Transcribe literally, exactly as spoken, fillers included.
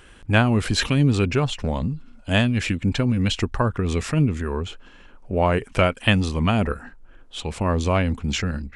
Now, if his claim is a just one, and if you can tell me Mister Parker is a friend of yours, why, that ends the matter, so far as I am concerned.